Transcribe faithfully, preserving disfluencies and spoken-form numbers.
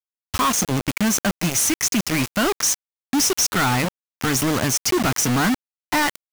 Possible because of the sixty-three folks who subscribe for as little as two bucks a month at